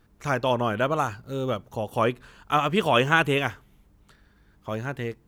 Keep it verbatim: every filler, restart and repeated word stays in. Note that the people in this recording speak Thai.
ถ่ายต่อหน่อยได้ปะล่ะเออแบบขอขออีกเอาพี่ขออีกห้าเทคอะขออีกห้าเทค